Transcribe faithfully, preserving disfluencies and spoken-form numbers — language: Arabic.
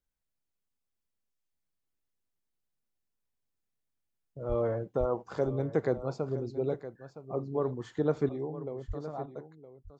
اه يعني انت متخيل ان انت كانت مثلا بالنسبه لك اكبر مشكله في اليوم لو انت مثلا عندك